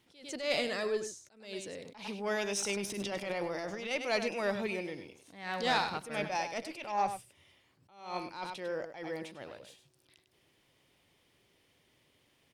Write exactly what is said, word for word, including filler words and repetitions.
today, and I was amazing. I wore the same skin jacket I wear every day, but I didn't wear a hoodie underneath. Yeah, I yeah it's in my bag. I took it off um, after I ran for my life.